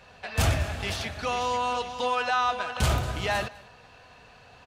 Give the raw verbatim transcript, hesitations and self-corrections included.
تشكو الظلام يا